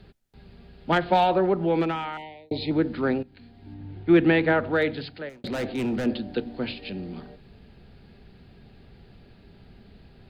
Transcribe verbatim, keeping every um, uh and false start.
My father would womanize, he would drink, he would make outrageous claims like he invented the question mark.